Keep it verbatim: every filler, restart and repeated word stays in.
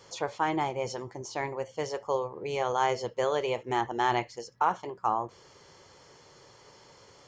for finitism concerned with physical realizability of mathematics is often called